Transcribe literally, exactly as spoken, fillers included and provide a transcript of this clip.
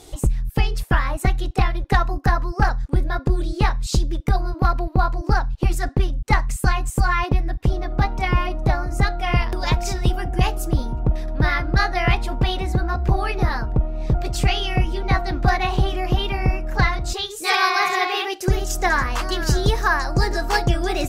French fries, I get down and gobble, gobble up. With my booty up, she be going wobble, wobble up. Here's a big duck, slide, slide in the peanut butter. Don't sucker, who actually regrets me. My mother, I troll betas with my Pornhub. Betrayer, you nothing but a hater, hater. Cloud chaser, now I lost my favorite Twitch star. Damn, she hot, what the fuck, what is